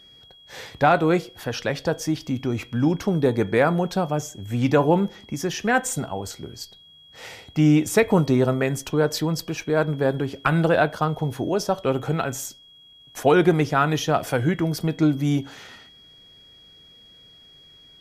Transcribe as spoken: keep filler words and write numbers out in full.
Dadurch verschlechtert sich die Durchblutung der Gebärmutter, was wiederum diese Schmerzen auslöst. Die sekundären Menstruationsbeschwerden werden durch andere Erkrankungen verursacht oder können als Folge mechanischer Verhütungsmittel wie